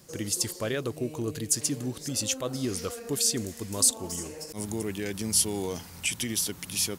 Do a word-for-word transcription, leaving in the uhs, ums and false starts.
привести в порядок около тридцати двух тысяч подъездов по всему Подмосковью. В городе Одинцово четыреста пятьдесят